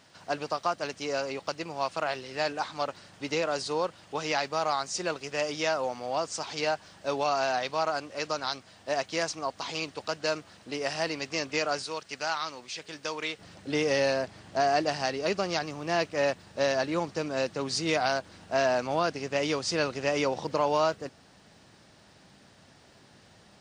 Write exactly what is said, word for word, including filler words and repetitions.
البطاقات التي يقدمها فرع الهلال الأحمر بدير الزور، وهي عبارة عن سلل غذائية ومواد صحية، وعبارة أيضا عن أكياس من الطحين تقدم لأهالي مدينة دير الزور تباعا وبشكل دوري للأهالي. أيضا يعني هناك اليوم تم توزيع مواد غذائية وسلل غذائية وخضروات